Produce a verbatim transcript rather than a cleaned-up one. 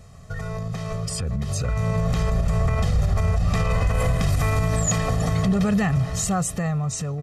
Sedmica. Dobar dan, sastajemo se u